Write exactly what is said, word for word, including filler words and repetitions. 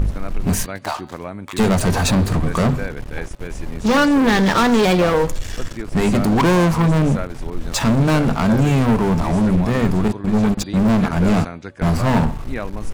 가서 다시 한번 들어볼까요? 장난 아니에요. 네, 이게 노래에서는 장난 아니에요로 나오는데 노래 제목은 장난 아니야 라서